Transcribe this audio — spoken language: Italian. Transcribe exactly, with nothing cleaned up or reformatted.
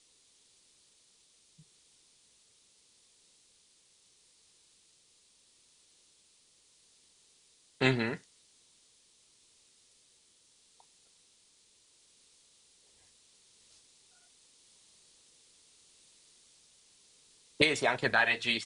Mhm. Sì, sì, anche da regista.